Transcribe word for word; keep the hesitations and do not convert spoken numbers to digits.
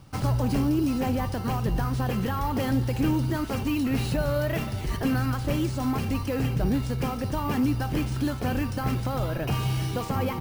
Och jag är lilla hjärtat har det dansar bra. Det är inte klokt den så still du kör. Men vad sägs om att sticka utomhus ett tag och ta en nypa frisk luft där utanför? Då sa jag